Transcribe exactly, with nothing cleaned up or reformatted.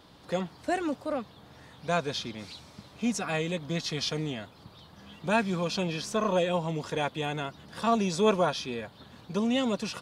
بکەم فەرمو کوڕم دادە شیرین هیچ عایلەک بێ کێشە نییە بابی هۆشەنجر سڕ ڕێ ئەو هەموو خراپیانە خاڵی زۆر باشیەیە دڵنیامە توش